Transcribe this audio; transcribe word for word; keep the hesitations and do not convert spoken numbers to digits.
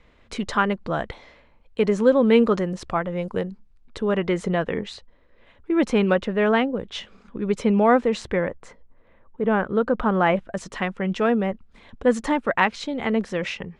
Teutonic blood. It is little mingled in this part of England to what it is in others. We retain much of their language. We retain more of their spirit. We don't look upon life as a time for enjoyment, but as a time for action and exertion.